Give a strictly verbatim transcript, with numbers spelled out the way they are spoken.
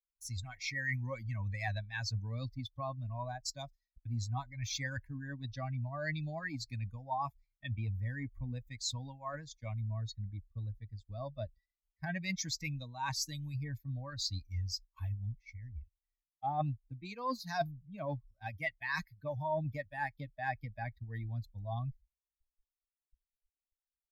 He's not sharing, you know, they had that massive royalties problem and all that stuff, but he's not going to share a career with Johnny Marr anymore. He's going to go off and be a very prolific solo artist. Johnny Marr is going to be prolific as well, but kind of interesting. The last thing we hear from Morrissey is, I won't share you. Um, the Beatles have, you know, uh, get back, go home, get back, get back, get back to where you once belonged.